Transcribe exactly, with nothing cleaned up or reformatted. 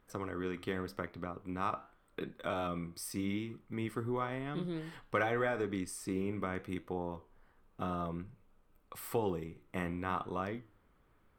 someone I really care and respect about not um, see me for who I am. Mm-hmm. But I'd rather be seen by people um, fully and not like